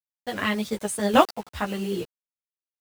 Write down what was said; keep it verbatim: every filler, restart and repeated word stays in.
Den är Nikita Ceylon och Palle Lilja.